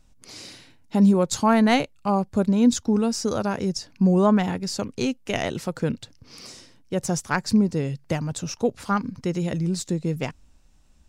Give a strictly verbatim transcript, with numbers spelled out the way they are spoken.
Han hiver trøjen af, og på den ene skulder sidder der et modermærke, som ikke er alt for kønt. Jeg tager straks mit øh, dermatoskop frem. Det er det her lille stykke værk.